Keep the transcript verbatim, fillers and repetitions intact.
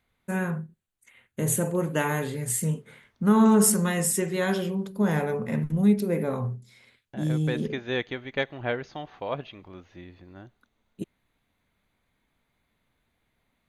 essa, essa abordagem, assim. Nossa, mas você viaja junto com ela, é muito legal. É, eu E pesquisei aqui, eu vi que é com Harrison Ford, inclusive, né?